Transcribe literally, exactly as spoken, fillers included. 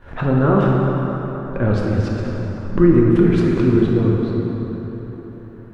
Hana? Asked the assistant, breathing fiercely through his nose.